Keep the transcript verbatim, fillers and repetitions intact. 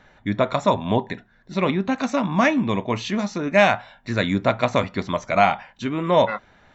豊かさを持ってる。その豊かさマインドのこの周波数が、実は豊かさを引き寄せますから、自分の